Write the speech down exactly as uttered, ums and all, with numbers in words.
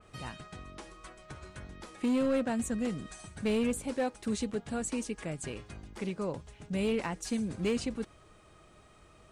브이오에이 방송은 매일 새벽 두 시부터 세 시까지 그리고 매일 아침 네 시부터